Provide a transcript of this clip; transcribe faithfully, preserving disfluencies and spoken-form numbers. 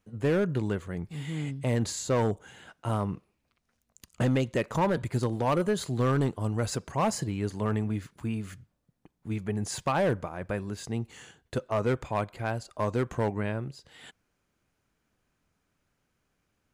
they're delivering. Mm-hmm. And so um, I make that comment because a lot of this learning on reciprocity is learning we've we've we've been inspired by by listening to other podcasts, other programs.